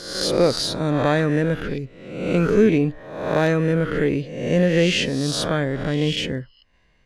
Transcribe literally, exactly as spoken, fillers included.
books on biomimicry, including Biomimicry, Innovation Inspired by Nature.